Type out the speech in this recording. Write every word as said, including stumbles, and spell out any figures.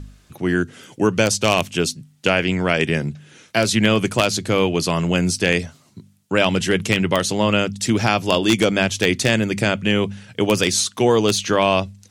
We're we're best off just diving right in. As you know, the Clásico was on Wednesday. Real Madrid came to Barcelona to have La Liga match day ten in the Camp Nou. It was a scoreless draw.